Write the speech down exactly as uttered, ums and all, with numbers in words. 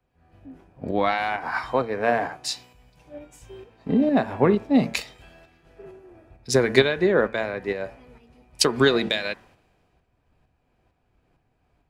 Wow, look at that. Yeah, what do you think? Is that a good idea or a bad idea? It's a really bad idea.